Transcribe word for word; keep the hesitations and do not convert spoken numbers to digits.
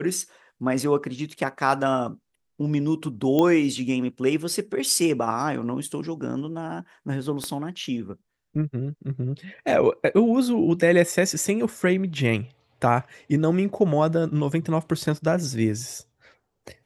mas eu acredito que a cada um minuto, dois de gameplay, você perceba, ah, eu não estou jogando na, na resolução nativa. Uhum, uhum. É, eu, eu uso o D L S S sem o frame gen, tá? E não me incomoda noventa e nove por cento das vezes.